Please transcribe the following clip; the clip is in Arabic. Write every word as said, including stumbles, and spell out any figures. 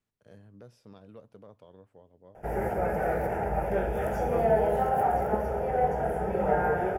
آه، بس مع الوقت بقى اتعرفوا على بعض.